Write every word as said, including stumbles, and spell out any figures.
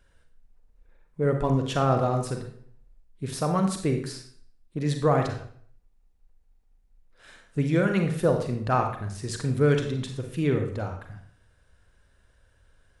Whereupon the child answered, "If someone speaks, it is brighter." The yearning felt in darkness is converted into the fear of darkness.